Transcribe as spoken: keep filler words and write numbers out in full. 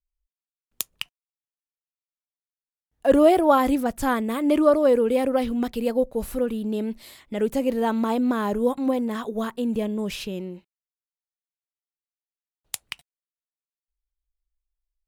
Rũĩ rwa River Tana nĩruo rũĩ rũrĩa rũraihu makĩria gũkũ bũrũri-inĩ na rũitagĩrĩra maĩ maruo mwena wa Indian Ocean.